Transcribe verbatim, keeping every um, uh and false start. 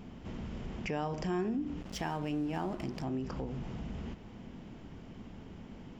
Joel Tan, Chow Wing Yeow, and Tommy Koh.